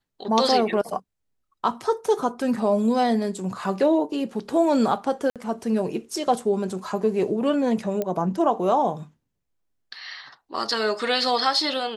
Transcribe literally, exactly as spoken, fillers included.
맞아요. 어떠세요? 그래서 아파트 같은 경우에는 좀 가격이 보통은 아파트 같은 경우 입지가 좋으면 좀 가격이 오르는 경우가 많더라고요. 맞아요. 그래서 사실은